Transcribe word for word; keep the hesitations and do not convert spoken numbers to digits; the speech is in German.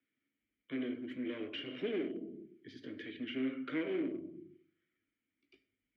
Alle rufen laut Chapeau. Es ist ein technischer K O